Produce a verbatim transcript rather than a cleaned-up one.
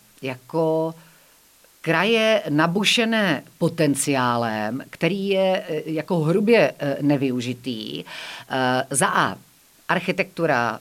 jako kraje nabušené potenciálem, který je jako hrubě nevyužitý. Za A. Architektura